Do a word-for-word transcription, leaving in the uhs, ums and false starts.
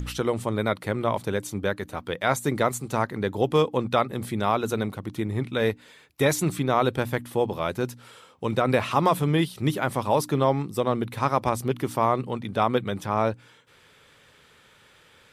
Stellung von Lennart Kämna auf der letzten Bergetappe. Erst den ganzen Tag in der Gruppe und dann im Finale seinem Kapitän Hindley dessen Finale perfekt vorbereitet. Und dann der Hammer für mich, nicht einfach rausgenommen, sondern mit Carapaz mitgefahren und ihn damit mental